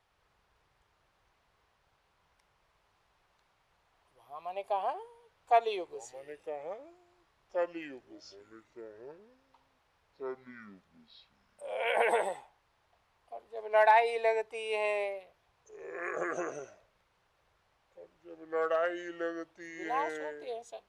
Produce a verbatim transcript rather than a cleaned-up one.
वहाँ मैंने कहा कलियुग से, मैंने कहा कलियुग से, मैंने कहा कलियुग से। और जब लड़ाई लगती है, और जब लड़ाई लगती है, विनाश होती है सब,